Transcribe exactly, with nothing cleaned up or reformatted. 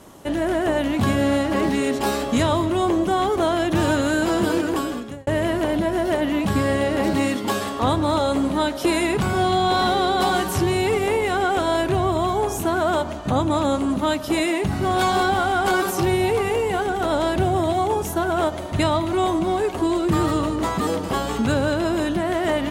Gelir yavrum dağları deler gelir aman hakikatli yar olsa aman hakikatli yar olsa yavrum uykuyu